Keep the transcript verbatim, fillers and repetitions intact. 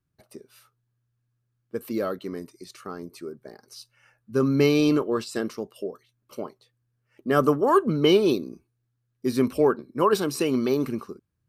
that the argument is trying to advance. The main or central point. Now, the word main is important. Notice I'm saying main conclusion.